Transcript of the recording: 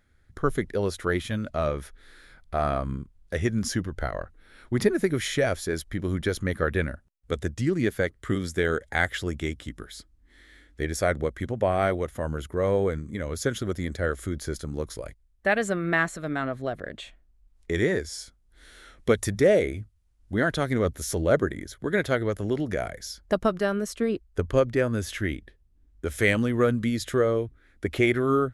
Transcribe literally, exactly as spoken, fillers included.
perfect illustration of um, a hidden superpower. We tend to think of chefs as people who just make our dinner, but the Dealey effect proves they're actually gatekeepers. They decide what people buy, what farmers grow, and, you know, essentially what the entire food system looks like. That is a massive amount of leverage. It is. But today, we aren't talking about the celebrities. We're going to talk about the little guys. The pub down the street. The pub down the street. The family-run bistro. The caterer.